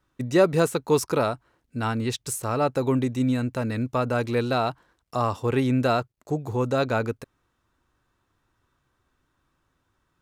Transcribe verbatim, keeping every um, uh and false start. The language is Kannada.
ವಿದ್ಯಾಭ್ಯಾಸಕ್ಕೋಸ್ಕರ ನಾನ್ ಎಷ್ಟ್ ಸಾಲ ತಗೊಂಡಿದೀನಿ ಅಂತ ನೆನ್ಪಾದಾಗ್ಲೆಲ್ಲ ಆ ಹೊರೆಯಿಂದ ಕುಗ್ಗ್ ಹೋದಾಗ್ ಆಗತ್ತೆ.